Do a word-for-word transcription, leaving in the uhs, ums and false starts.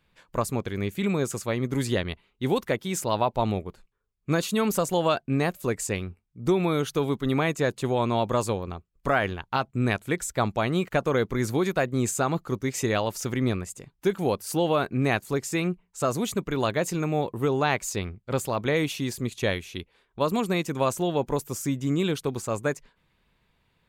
просмотренные фильмы со своими друзьями. И вот какие слова помогут. Начнем со слова Netflixing. Думаю, что вы понимаете, от чего оно образовано. Правильно, от Netflix, компании, которая производит одни из самых крутых сериалов современности. Так вот, слово Netflixing созвучно прилагательному relaxing, расслабляющий и смягчающий. Возможно, эти два слова просто соединили, чтобы создать